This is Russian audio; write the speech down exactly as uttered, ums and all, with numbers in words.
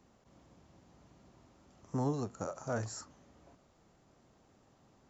музыка ice